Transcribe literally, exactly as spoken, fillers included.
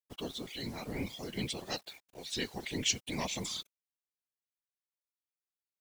дугаар зүйлийн арван хоёрын зургаад улсын их хурлын гишүүдийн олонх